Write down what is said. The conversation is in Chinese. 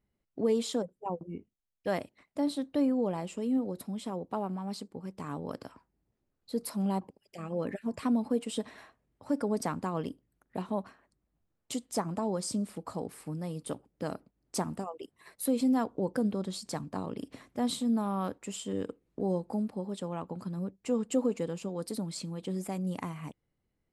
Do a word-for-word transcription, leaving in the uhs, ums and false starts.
威慑教育。对，但是对于我来说，因为我从小我爸爸妈妈是不会打我的，是从来不会打我，然后他们会就是会跟我讲道理，然后就讲到我心服口服那一种的讲道理，所以现在我更多的是讲道理，但是呢，就是我公婆或者我老公可能会就就会觉得说我这种行为就是在溺爱孩子。